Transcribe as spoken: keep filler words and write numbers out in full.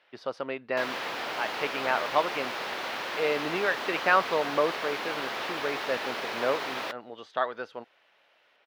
You saw so many Dems uh, taking out Republicans. In the New York City Council, most races, and there's two races I think to note, and, and we'll just start with this one.